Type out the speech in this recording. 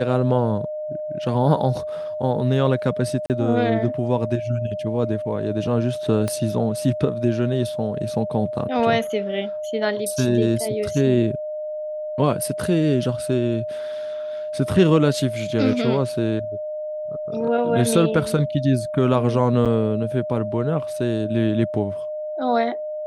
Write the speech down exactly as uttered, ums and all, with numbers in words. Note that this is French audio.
généralement, genre en, en- en ayant la capacité de, de Ouais, pouvoir déjeuner, tu vois, des fois. Il y a des gens juste, euh, s'ils ont, s'ils peuvent déjeuner, ils sont, ils sont contents, tu ouais, vois. c'est vrai. C'est dans les petits C'est, c'est détails aussi. très, ouais, c'est très, genre, c'est, c'est très relatif, je dirais, tu Mhm. vois. C'est Ouais, ouais, les seules mais personnes qui disent que l'argent ne, ne fait pas le bonheur, c'est les, les pauvres. ouais.